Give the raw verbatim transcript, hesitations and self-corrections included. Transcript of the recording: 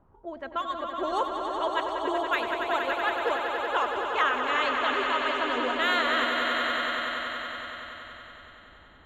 กูจะต้องเอามาพูดเอามาดูใหม่ทั้งหมดแล้วก็ตรวจสอบทุกอย่างไงก่อนที่เราไปเสนอหัวหน้า